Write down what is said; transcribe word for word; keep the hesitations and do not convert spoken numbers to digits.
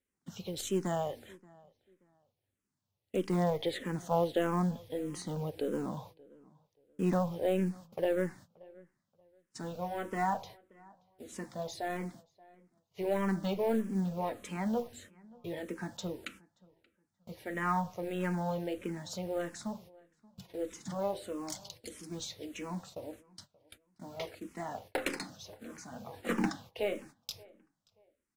you can see that right there, it just kind of falls down, and same with the little needle thing, whatever. So you don't want that. You set that aside. If you want a big one and you want tandles, you have to cut two. Like for now, for me, I'm only making a single axle for the tutorial, so this is basically junk, so I'll keep that. Okay.